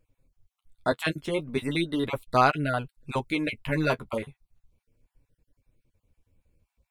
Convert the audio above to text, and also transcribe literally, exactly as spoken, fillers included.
ਅਚਨਚੇਤ ਬਿਜਲੀ ਦੀ ਰਫ਼ਤਾਰ ਨਾਲ ਲੋਕੀ ਨੱਠਣ ਲੱਗ ਪਏ.